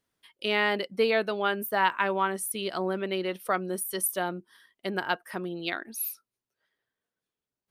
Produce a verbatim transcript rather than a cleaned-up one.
and they are the ones that I want to see eliminated from the system in the upcoming years.